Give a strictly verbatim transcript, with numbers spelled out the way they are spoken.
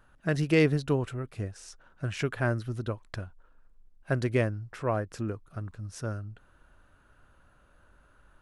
and he gave his daughter a kiss and shook hands with the doctor, and again tried to look unconcerned.